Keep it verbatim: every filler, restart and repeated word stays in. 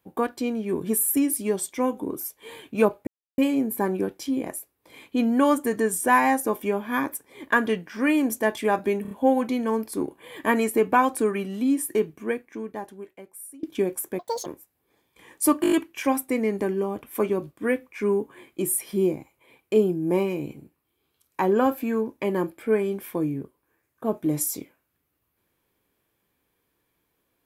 gotten you. He sees your struggles, your pains and your tears. He knows the desires of your heart and the dreams that you have been holding on to, and is about to release a breakthrough that will exceed your expectations. So keep trusting in the Lord, for your breakthrough is here. Amen. I love you and I'm praying for you. God bless you.